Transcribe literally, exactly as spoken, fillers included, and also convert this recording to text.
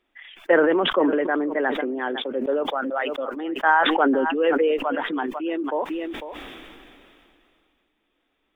perdemos completamente la señal, sobre todo cuando hay tormentas, cuando llueve, cuando hace mal tiempo.